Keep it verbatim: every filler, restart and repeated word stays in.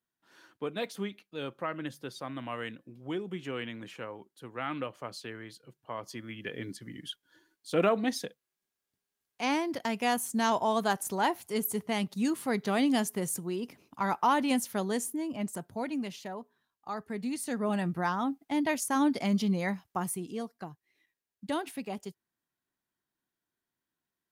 But next week, the Prime Minister Sanna Marin will be joining the show to round off our series of party leader interviews. So don't miss it. And I guess now all that's left is to thank you for joining us this week, our audience for listening and supporting the show, our producer Ronan Brown, and our sound engineer Pasi Ilkka. Don't forget to